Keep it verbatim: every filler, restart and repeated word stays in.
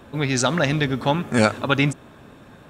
irgendwelche Sammlerhände gekommen, ja. aber den